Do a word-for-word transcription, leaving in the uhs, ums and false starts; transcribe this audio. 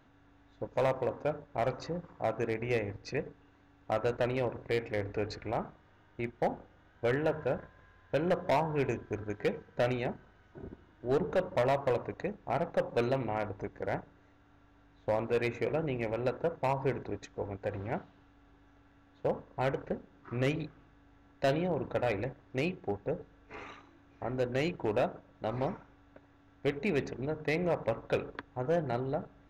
So பலாப்பழத்தை அரைச்சி அது ready ஆயிடுச்சு. அதை தனியாக ஒரு பிளேட்டில் எடுத்து வச்சுக்கலாம். இப்போ வெள்ளத்தை வெள்ளை பாகு எடுக்கிறதுக்கு தனியாக ஒரு கப் பலாப்பழத்துக்கு அரை கப் வெல்லம் நான் எடுத்துக்கிறேன். ஸோ அந்த ரேஷியோவில் நீங்கள் வெள்ளத்தை பாகு எடுத்து வச்சுக்கோங்க தனியாக. ஸோ அடுத்து நெய் தனியாக ஒரு கடாயில் நெய் போட்டு அந்த நெய் கூட நம்ம வெட்டி வச்சுருந்த தேங்காய் பற்கள் அதை நல்லா